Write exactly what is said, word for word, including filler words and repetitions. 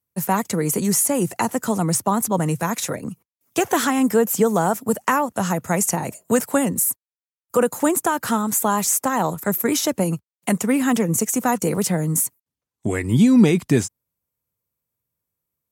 factories that use safe, ethical, and responsible manufacturing. Get the high-end goods you'll love without the high price tag with Quince. Go to quince.com slash style for free shipping and three sixty-five day returns. When you make this...